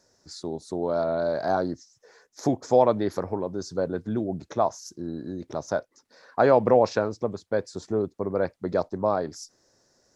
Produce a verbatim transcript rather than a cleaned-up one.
så, så är, är ju fortfarande i förhållandevis väldigt låg klass i, i klass ett. Ja, jag har bra känsla med spets och slut på nummer ett med Gatti Miles.